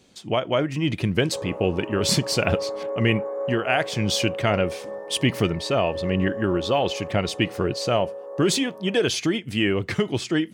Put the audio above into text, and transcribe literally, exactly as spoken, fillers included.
Why, why would you need to convince people that you're a success? I mean, your actions should kind of speak for themselves. I mean, your, your results should kind of speak for itself. Bruce, you, you did a street view, a Google Street